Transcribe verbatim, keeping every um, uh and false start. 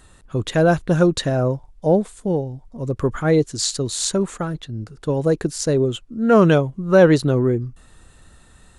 Hotel after hotel, all four of the proprietors still so frightened that all they could say was, "No, no, there is no room."